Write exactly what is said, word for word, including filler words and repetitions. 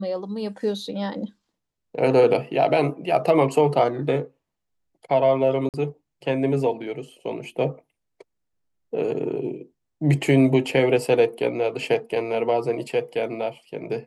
yapmayalım mı yapıyorsun yani. Öyle öyle. Ya ben ya tamam son tahlilde kararlarımızı kendimiz alıyoruz sonuçta. Ee, Bütün bu çevresel etkenler, dış etkenler, bazen iç etkenler, kendi